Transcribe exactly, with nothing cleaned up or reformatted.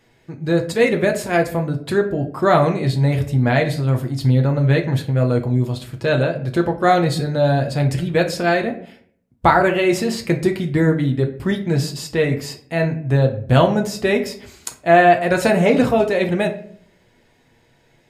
De tweede wedstrijd van de Triple Crown is negentien mei, dus dat is over iets meer dan een week. Misschien wel leuk om u alvast te vertellen. De Triple Crown is een, uh, zijn drie wedstrijden. Paardenraces, Kentucky Derby, de Preakness Stakes en de Belmont Stakes. Uh, en dat zijn hele grote evenementen.